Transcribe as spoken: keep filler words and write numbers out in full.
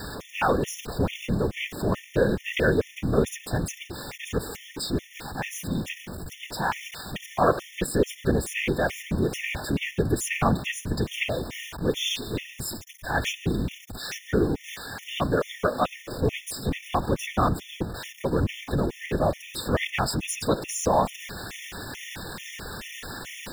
How it is in the for the area of most intensity refers to as the attack. Our purpose is going to say that the attack of the sound is the decay, which is actually true. Um, there are other points in complex concept, but we're not going to worry about this right now, so this is what we saw.